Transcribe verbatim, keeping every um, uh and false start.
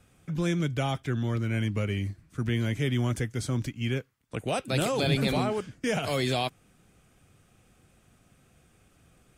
I blame the doctor more than anybody for being like, hey, do you want to take this home to eat it? Like what? Like no. Letting him. Would, yeah. Oh, he's off.